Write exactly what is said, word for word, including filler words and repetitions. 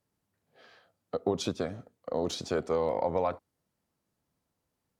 Určite. Určite je to oveľa